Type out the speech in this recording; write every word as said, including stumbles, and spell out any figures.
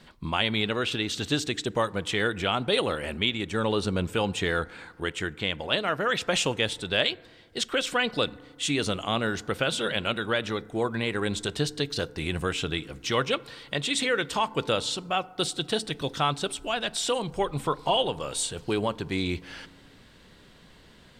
Miami University Statistics Department Chair John Baylor and Media Journalism and Film Chair Richard Campbell. And our very special guest today is Chris Franklin. She is an honors professor and undergraduate coordinator in statistics at the University of Georgia. And she's here to talk with us about the statistical concepts, why that's so important for all of us if we want to be